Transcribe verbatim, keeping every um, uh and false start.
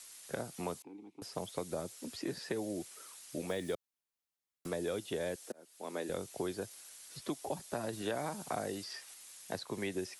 Cara, manter uma alimentação saudável não precisa ser o, o melhor, a melhor dieta, com a melhor coisa. Se tu cortar já as, as comidas